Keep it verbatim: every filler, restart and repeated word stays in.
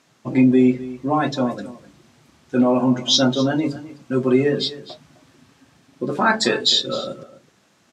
blogging be right, are they? They're not one hundred percent on anything. Nobody is. But the fact is, uh,